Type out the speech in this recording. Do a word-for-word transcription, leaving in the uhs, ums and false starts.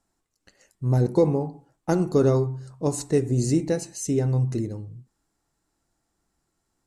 Malkomo ankoraŭ ofte vizitas sian onklinon.